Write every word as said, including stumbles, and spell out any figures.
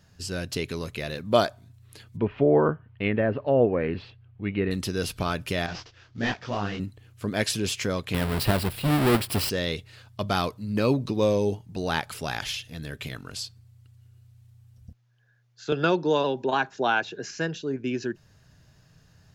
uh, take a look at it. But before, and as always, we get into this podcast, Matt Klein from Exodus Trail Cameras has a few words to say about No Glow Black Flash and their cameras. So No Glow Black Flash, essentially these are